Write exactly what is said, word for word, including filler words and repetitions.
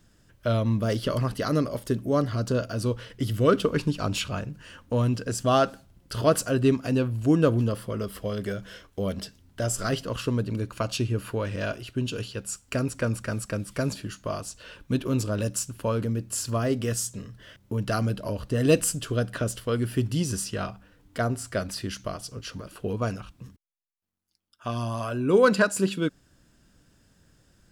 Ähm, weil ich ja auch noch die anderen auf den Ohren hatte. Also ich wollte euch nicht anschreien. Und es war trotz alledem eine wunder, wundervolle Folge. Und das reicht auch schon mit dem Gequatsche hier vorher. Ich wünsche euch jetzt ganz, ganz, ganz, ganz, ganz viel Spaß mit unserer letzten Folge mit zwei Gästen. Und damit auch der letzten Tourette-Cast-Folge für dieses Jahr. Ganz, ganz viel Spaß und schon mal frohe Weihnachten. Hallo und herzlich willkommen.